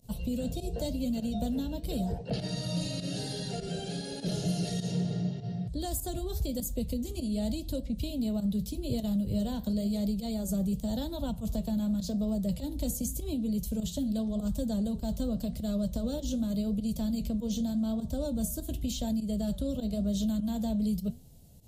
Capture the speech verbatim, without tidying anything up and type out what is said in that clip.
پیرۆتەی دەریێنەری بەرنامەکەیە. لە سەرۆوەختی دەستپێکردنی یاری تۆپی پێی نێوان دوو تیمی ئێران و عێراق لە یاریگای ئازادی تاران راپۆرتەکان ئاماژە بەوە دەکەن کە سیستمی بلیت فرۆشتن لەو وڵاتەدا لەو کاتەوە کە کراوەتەوە ژمارە و بلیتانەی کە بۆ ژنان ماوەتەوە بە سفر پیشانی دەدات و ڕێگە بە ژنان نادا بلیت بکە.